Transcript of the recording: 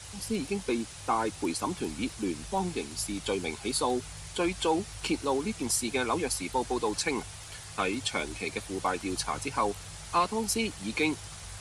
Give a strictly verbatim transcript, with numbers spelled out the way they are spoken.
公司已經被大陪審團以聯邦刑事罪名起訴。最早揭露呢件事嘅《紐約時報》報導稱，喺長期嘅腐敗調查之後，亞當斯已經